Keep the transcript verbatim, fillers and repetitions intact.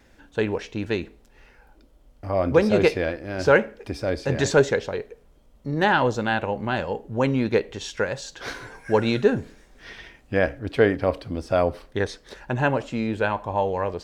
So you'd watch T V. Oh, and when dissociate, you get, yeah. Sorry? Dissociate. And dissociate. Sorry. Now, as an adult male, when you get distressed, what do you do? Yeah, retreat off to myself. Yes. And how much do you use alcohol or other